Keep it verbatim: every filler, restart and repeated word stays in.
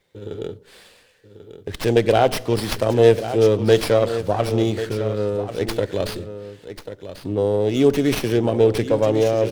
Chcemy grać, korzystamy w meczach ważnych w Ekstraklasy. No i oczywiście, że mamy oczekiwania,